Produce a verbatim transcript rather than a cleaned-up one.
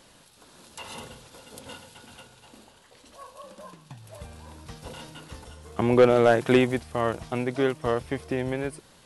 I'm gonna like leave it for on the grill for fifteen minutes